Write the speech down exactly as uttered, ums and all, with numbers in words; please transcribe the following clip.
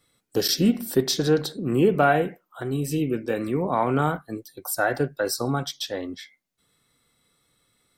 The sheep fidgeted nearby, uneasy with their new owner and excited by so much change.